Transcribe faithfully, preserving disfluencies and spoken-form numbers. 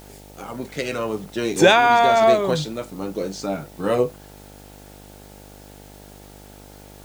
I'm with Kane, I'm with Jay. All these guys didn't question nothing, man. Got inside, bro.